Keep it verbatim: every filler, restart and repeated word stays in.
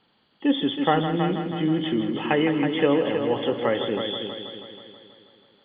This is primarily due to higher retail and water prices.